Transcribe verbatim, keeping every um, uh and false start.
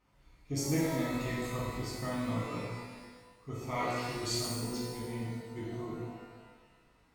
His nickname came from his grandmother, who thought he resembled Winnie the Pooh.